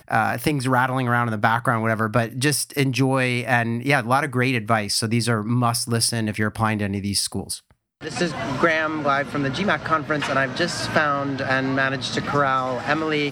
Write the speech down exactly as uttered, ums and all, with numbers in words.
uh, things rattling around in the background, whatever, but just enjoy. And yeah, a lot of great advice. So these are must listen if you're applying to any of these schools. This is Graham live from the G MAC conference, and I've just found and managed to corral Emily